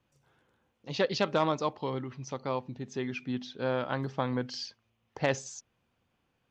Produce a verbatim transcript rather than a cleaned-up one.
Ich, ich habe damals auch Pro Evolution Soccer auf dem P C gespielt, äh, angefangen mit P E S